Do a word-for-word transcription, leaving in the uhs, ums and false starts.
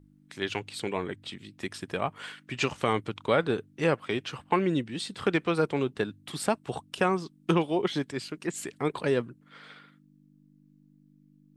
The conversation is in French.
les gens qui sont dans l'activité, et cetera. Puis tu refais un peu de quad et après tu reprends le minibus, il te redépose à ton hôtel. Tout ça pour quinze euros. J'étais choqué, c'est incroyable.